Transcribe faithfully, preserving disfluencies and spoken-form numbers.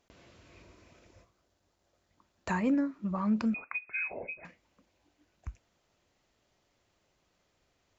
Тайна Ванден.